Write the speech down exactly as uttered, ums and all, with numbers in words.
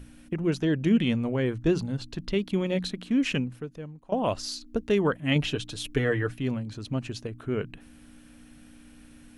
It was their duty in the way of business to take you in execution for them costs, but they were anxious to spare your feelings as much as they could.